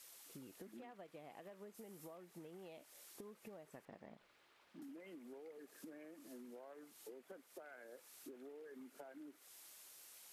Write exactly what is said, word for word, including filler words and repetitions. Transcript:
जी, तो क्या वजह है? अगर वो इसमें इन्वॉल्व नहीं है तो क्यों ऐसा कर रहे हैं? नहीं, वो इसमें इन्वॉल्व हो सकता है कि वो इंसानी